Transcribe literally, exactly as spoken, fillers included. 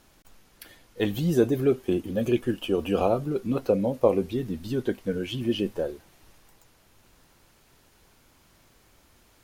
Elle vise à développer une agriculture durable, notamment par le biais des biotechnologies végétales.